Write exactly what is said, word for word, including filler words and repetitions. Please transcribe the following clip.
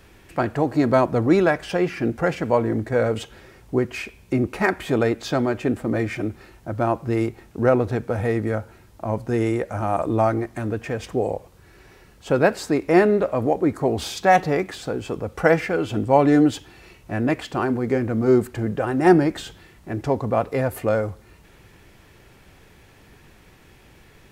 by talking about the relaxation pressure volume curves, which encapsulate so much information about the relative behavior of the uh, lung and the chest wall. So that's the end of what we call statics. Those are the pressures and volumes. And next time we're going to move to dynamics and talk about airflow